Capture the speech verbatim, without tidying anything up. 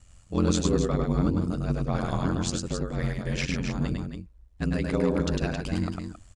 One is ordered by women, another by honors, the third by ambition or money, and they go over to that camp.